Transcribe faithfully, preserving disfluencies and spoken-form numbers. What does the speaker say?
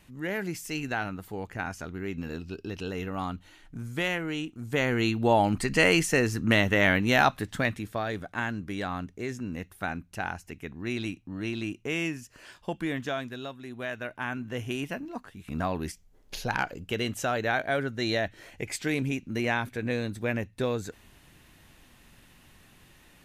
rarely see that on the forecast. I'll be reading it a little, little later on. Very, very warm today, says Met Éireann. Yeah, up to twenty-five and beyond. Isn't it fantastic? It really, really is. Hope you're enjoying the lovely weather and the heat. And look, you can always get inside out, out of the uh, extreme heat in the afternoons when it does